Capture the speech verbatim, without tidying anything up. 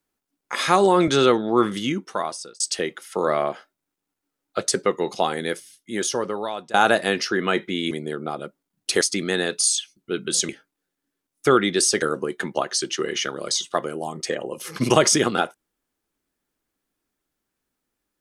how long does a review process take for a a typical client? If you know, sort of the raw data entry might be, I mean, they're not a sixty minutes, but assuming thirty to sixty, terribly complex situation. I realize there's probably a long tail of complexity on that.